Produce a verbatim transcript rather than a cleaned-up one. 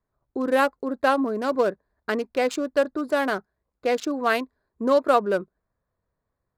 उर्राक उरता म्हयनोभर आनी कॅश्यू तर तूं जाणा कॅश्यू वायन नो प्रॉब्लम.